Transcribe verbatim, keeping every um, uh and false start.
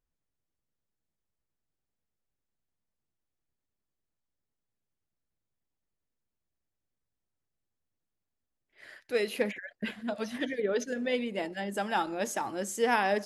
对，确实，我觉得这个游戏的魅力点在于咱们两个想的接下来